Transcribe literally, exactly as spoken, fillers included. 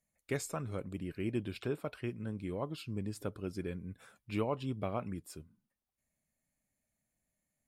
Gestern hörten wir die Rede des stellvertretenden georgischen Ministerpräsidenten Giorgi Baratmidze.